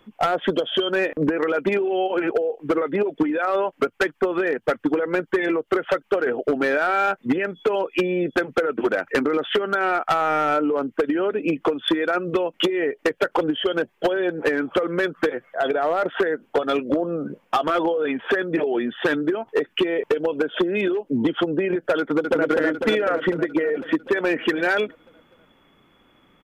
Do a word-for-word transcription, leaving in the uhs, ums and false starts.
a situaciones de relativo eh, o de relativo cuidado respecto de particularmente los tres factores: humedad, viento y temperatura. En relación a, a lo anterior y considerando que estas condiciones pueden eventualmente agravarse con algún amago de incendio o incendio, es que hemos decidido difundir esta alerta preventiva a fin de que el sistema en general